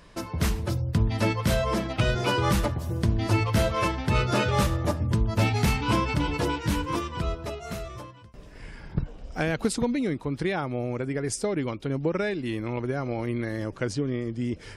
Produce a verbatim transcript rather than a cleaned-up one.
A questo convegno incontriamo un radicale storico, Antonio Borrelli, non lo vediamo in occasioni di